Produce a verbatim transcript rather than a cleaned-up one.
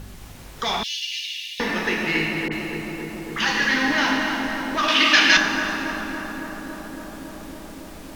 ก่อนปกติดีใครจะไปรู้ว่าว่าเขาคิดแบบนั้น